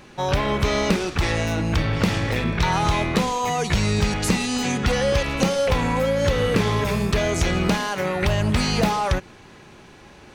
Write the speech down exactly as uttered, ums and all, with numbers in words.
over again, and I'll bore you to death. The world doesn't matter when we are